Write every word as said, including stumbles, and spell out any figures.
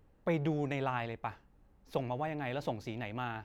ไปดูในไลน์เลยปะส่งมาว่ายังไงแล้วส่งสีไหนมา